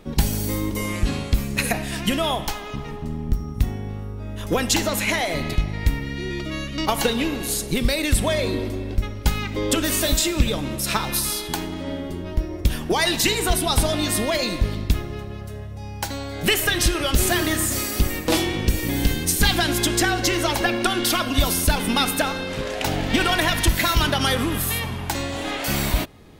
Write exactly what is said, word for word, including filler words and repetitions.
You know, when Jesus heard of the news, he made his way to the centurion's house. While Jesus was on his way, this centurion sent his servants to tell Jesus that don't trouble yourself, master. You don't have to come under my roof.